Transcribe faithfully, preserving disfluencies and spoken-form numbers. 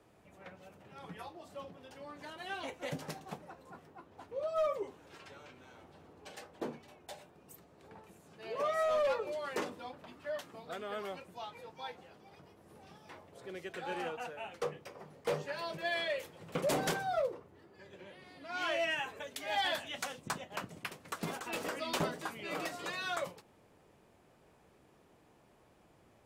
No, you almost opened the door and got out. Woo! Done now. Stay, Woo! Still got more in them. Don't be careful. Don't I know, I know. Flip flops. He'll bite you. I'm just gonna get the video tape. Shelby! Woo! Nice. Yeah! Yes! Yes! Yes! Yes. This is almost as big as you.